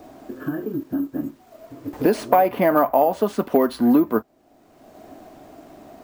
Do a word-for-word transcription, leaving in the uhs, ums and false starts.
It's hiding something. This spy camera also supports looper